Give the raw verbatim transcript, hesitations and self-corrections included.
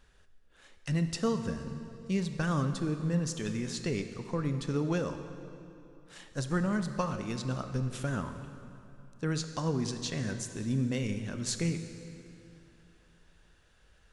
And until then, he is bound to administer the estate according to the will. As Bernard's body has not been found, there is always a chance that he may have escaped.